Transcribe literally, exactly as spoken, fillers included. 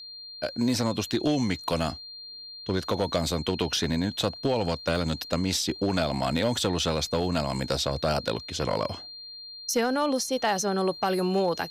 niin sanotusti ummikkona tulit koko kansan tutuksi, niin nyt sä oot puoli vuotta elänyt tätä missi-unelmaa. Niin onko se ollut sellaista unelmaa, mitä sä oot ajatellutkin sen oleva? Se on ollut sitä ja se on ollut paljon muutakin.